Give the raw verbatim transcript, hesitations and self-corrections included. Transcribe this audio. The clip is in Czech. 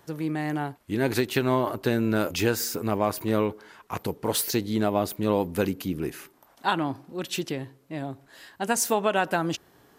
jména. Jinak řečeno, ten jazz na vás měl a to prostředí na vás mělo veliký vliv. Ano, určitě, jo. A ta svoboda tam.